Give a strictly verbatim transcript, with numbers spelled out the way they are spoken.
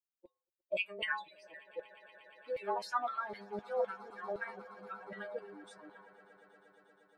Eikä terästyksellä. Piti olla samanlainen kuin Joonan unelma päiväkautaa yhdellä tytöllä.